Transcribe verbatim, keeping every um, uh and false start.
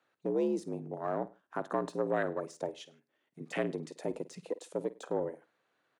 Louise, meanwhile, had gone to the railway station, intending to take a ticket for Victoria.